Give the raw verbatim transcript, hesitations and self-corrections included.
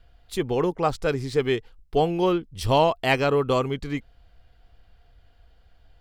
সবচেয়ে বড় ক্লাস্টার হিসেবে পংগল ঝ এগারো ডরমিটরি